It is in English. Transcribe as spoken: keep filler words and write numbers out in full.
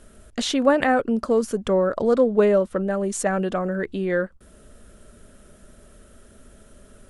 As she went out and closed the door, a little wail from Nellie sounded on her ear.